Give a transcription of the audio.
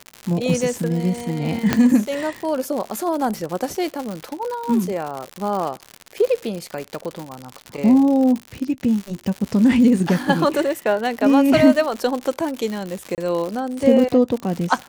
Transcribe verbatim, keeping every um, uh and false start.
もおいいですすすめですね。ね。シンガポール、そう、あ、そうなんですよ。私、多分東うん。南アジアはフィリピンしか行ったことがなくて、おー、フィリピンに行ったことないです、逆に。本当ですか？なんかまあそれはでえー、もちょほんと短期なんですけど、なんセブで、島とかであ、す